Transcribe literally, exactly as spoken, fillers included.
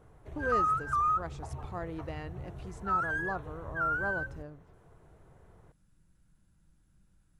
Who is this precious party, then, if he's not a lover or a relative?